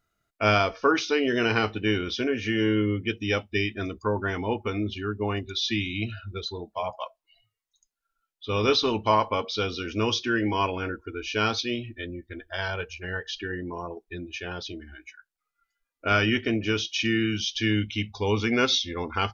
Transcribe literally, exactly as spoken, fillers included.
Uh, first thing you're going to have to do, as soon as you get the update and the program opens, you're going to see this little pop-up. So this little pop-up says there's no steering model entered for the chassis, and you can add a generic steering model in the chassis manager. Uh, you can just choose to keep closing this. You don't have